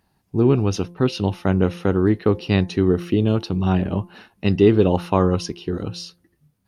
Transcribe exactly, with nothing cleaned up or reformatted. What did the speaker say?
Lewin was a personal friend of Federico Cantu Rufino Tamayo and David Alfaro Siqueiros.